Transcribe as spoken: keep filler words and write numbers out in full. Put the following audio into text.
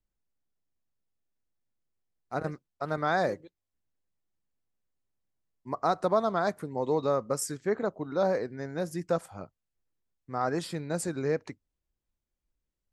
انا انا معاك. ما- آه، طب انا معاك في الموضوع ده، بس الفكرة كلها ان الناس دي تافهة. معلش، الناس اللي هي بتك...